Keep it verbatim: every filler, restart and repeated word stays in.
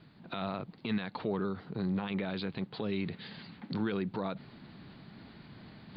uh, in that quarter. Uh, nine guys, I think, played, really brought